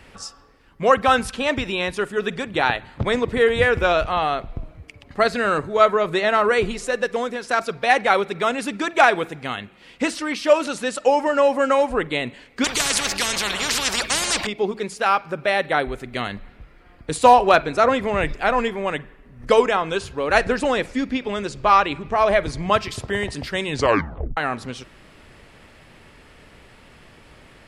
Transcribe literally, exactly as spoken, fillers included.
More guns can be the answer if you're the good guy. Wayne LaPierre, the uh, president or whoever of the N R A, he said that the only thing that stops a bad guy with a gun is a good guy with a gun. History shows us this over and over and over again. Good guys with guns are usually the only people who can stop the bad guy with a gun. Assault weapons. I don't even want to. I don't even want to go down this road. I, there's only a few people in this body who probably have as much experience and training as firearms, Mister